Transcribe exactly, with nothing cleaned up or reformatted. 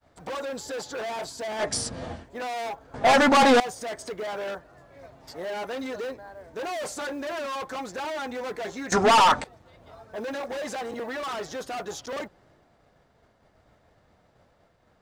Brother and sister have sex. You know, everybody has sex together. Yeah, then you then, then all of a sudden then it all comes down on you like a huge rock. And then it weighs on you and you realize just how destroyed